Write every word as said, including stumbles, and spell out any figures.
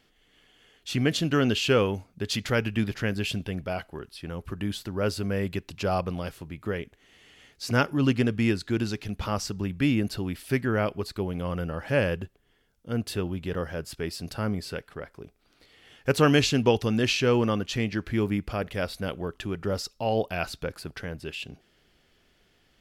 She mentioned during the show that she tried to do the transition thing backwards, you know, produce the resume, get the job, and life will be great. It's not really going to be as good as it can possibly be until we figure out what's going on in our head, until we get our headspace and timing set correctly. That's our mission both on this show and on the Change Your P O V podcast network, to address all aspects of transition.